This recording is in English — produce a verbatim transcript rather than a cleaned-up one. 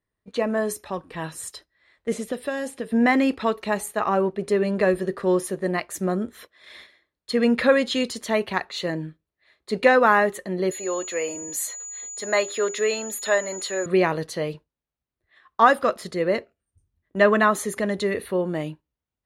Gemma's podcast. This is the first of many podcasts that I will be doing over the course of the next month to encourage you to take action, to go out and live your dreams, to make your dreams turn into a reality. I've got to do it. No one else is going to do it for me.